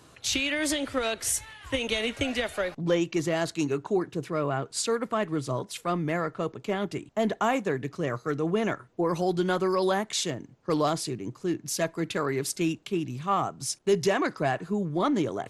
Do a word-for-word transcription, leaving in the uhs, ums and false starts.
Cheaters and crooks think anything different. Lake is asking a court to throw out certified results from Maricopa County and either declare her the winner or hold another election. Her lawsuit includes Secretary of State Katie Hobbs, the Democrat who won the election.